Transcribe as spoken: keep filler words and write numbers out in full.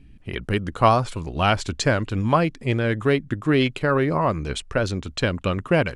He had paid the cost of the last attempt and might, in a great degree, carry on this present attempt on credit.